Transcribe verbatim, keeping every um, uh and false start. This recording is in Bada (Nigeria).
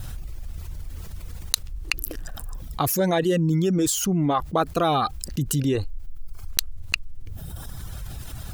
Afueng adia ninge mesum mak patra titidia.